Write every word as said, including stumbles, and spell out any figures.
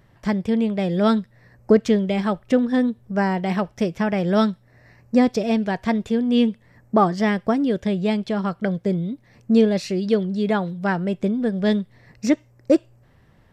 Thanh thiếu niên Đài Loan của trường Đại học Trung Hưng và Đại học Thể thao Đài Loan. Do trẻ em và thanh thiếu niên bỏ ra quá nhiều thời gian cho hoạt động tỉnh như là sử dụng di động và máy tính vân vân, rất ít